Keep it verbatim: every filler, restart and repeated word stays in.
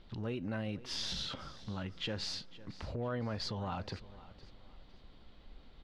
late nights, like just pouring my soul out to